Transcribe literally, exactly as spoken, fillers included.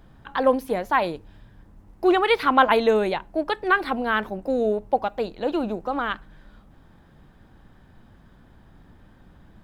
อารมณ์เสียใส่กูยังไม่ได้ทำอะไรเลยอ่ะกูก็นั่งทำงานของกูปกติแล้วอยู่ๆก็มา